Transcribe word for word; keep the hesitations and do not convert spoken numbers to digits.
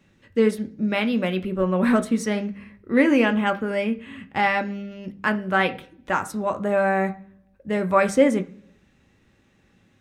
There's many, many people in the world who sing really unhealthily, um, and like that's what their their voice is. It